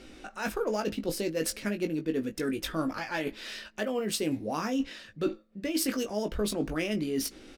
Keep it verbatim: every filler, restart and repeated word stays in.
I've heard a lot of people say that's kind of getting a bit of a dirty term. I, I, I don't understand why, but basically all a personal brand is,